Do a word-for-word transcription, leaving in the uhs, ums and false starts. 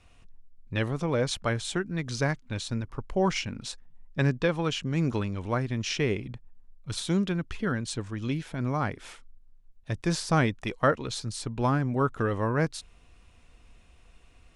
Nevertheless, by a certain exactness in the proportions, and a devilish mingling of light and shade, assumed an appearance of relief and life. At this sight the artless and sublime worker of Arezzo